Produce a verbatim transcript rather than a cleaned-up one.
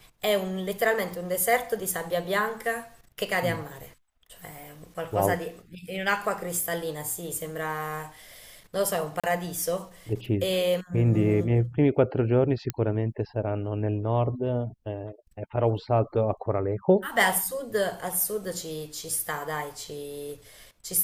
è un, letteralmente un deserto di sabbia bianca che cade a Mm. mare, cioè qualcosa Wow, di in un'acqua cristallina, sì, sembra, non lo so, è un paradiso. deciso. E, Quindi i mm, miei primi quattro giorni sicuramente saranno nel nord, eh, e farò un salto a Coralejo. vabbè, al sud, al sud ci, ci sta, dai, ci, ci